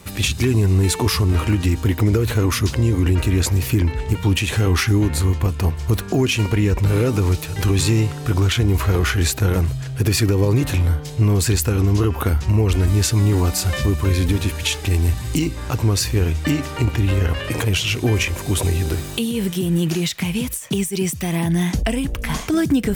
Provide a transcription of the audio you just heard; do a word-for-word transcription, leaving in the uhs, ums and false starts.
впечатление на искушенных людей, порекомендовать хорошую книгу или интересный фильм и получить хорошие отзывы потом. Вот очень приятно радовать друзей приглашением в хороший ресторан. Это всегда волнительно, но с рестораном «Рыбка» можно не сомневаться. Вы произведете впечатление и атмосферой, и интерьером, и, конечно же, очень вкусной едой. Евгений Гришковец из ресторана «Рыбка». Плотников